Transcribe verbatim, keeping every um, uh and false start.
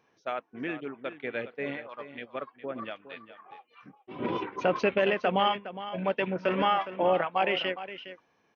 साथ मिलजुल करके रहते हैं और अपने वर्क को अंजाम देते हैं। सबसे पहले तमाम उम्मत मुसलमान और हमारे शेख